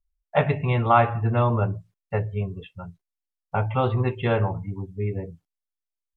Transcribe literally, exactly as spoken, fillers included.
"Everything in life is an omen," said the Englishman. Now closing the journal he was reading.